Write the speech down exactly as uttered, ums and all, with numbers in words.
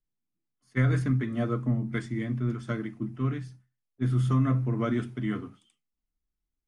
Se ha desempeñado como presidente de los agricultores de su zona por varios períodos.